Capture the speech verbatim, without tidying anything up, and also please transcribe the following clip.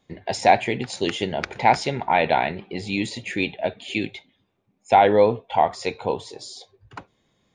A saturated solution of potassium iodide is used to treat acute thyrotoxicosis.